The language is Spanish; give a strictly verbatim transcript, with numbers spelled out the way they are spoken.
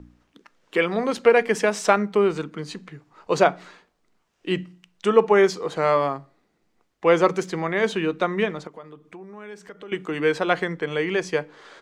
que el mundo espera que seas santo desde el principio. O sea, y tú lo puedes, o sea, puedes dar testimonio de eso, yo también. O sea, cuando tú no eres católico y ves a la gente en la iglesia,